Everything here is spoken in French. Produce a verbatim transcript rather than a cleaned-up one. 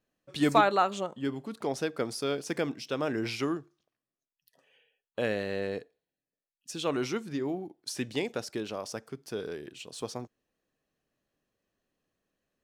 Puis faire de l'argent. Il y a beaucoup de concepts comme ça. C'est comme, justement, le jeu. Euh, tu sais, genre, le jeu vidéo, c'est bien parce que, genre, ça coûte euh, genre soixante